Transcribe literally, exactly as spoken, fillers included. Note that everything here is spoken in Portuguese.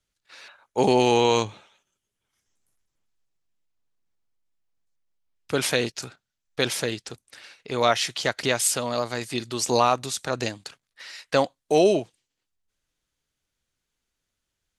O... Perfeito, perfeito. Eu acho que a criação ela vai vir dos lados para dentro. Então, ou